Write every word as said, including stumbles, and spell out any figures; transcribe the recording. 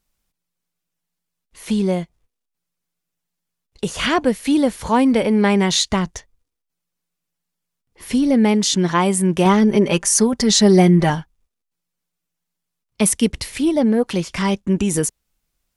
Viele. Ich habe viele Freunde in meiner Stadt. Viele Menschen reisen gern in exotische Länder. Es gibt viele Möglichkeiten, dieses